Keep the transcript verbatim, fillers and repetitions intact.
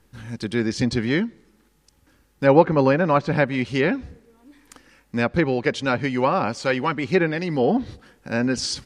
to do this interview. Now, welcome, Alina. Nice to have you here. Now, people will get to know who you are, so you won't be hidden anymore, and it's